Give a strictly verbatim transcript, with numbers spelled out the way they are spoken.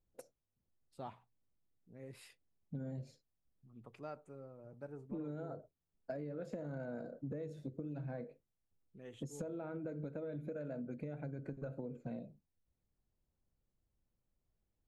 صح. ماشي. ماشي. ما انت طلعت آه، دارس بره. لا. أي يا باشا، دايس في كل حاجة. ماشي قول. السلة عندك بتابع الفرقة الأمريكية حاجة كده فوق الخيال.